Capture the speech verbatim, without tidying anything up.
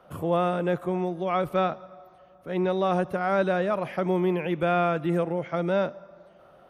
إخوانكم الضعفاء، فإن الله تعالى يرحم من عباده الرحماء